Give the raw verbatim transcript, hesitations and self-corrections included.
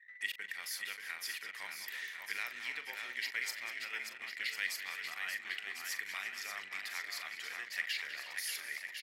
Ich bin Carsten Löpp, herzlich willkommen. Wir laden jede Woche Gesprächspartnerinnen und Gesprächspartner ein, mit uns gemeinsam die tagesaktuelle Textstelle auszulegen.